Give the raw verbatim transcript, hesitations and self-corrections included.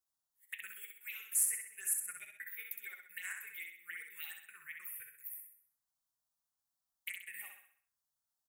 And the more we understand this, the better we can navigate real life and real faith. And it helps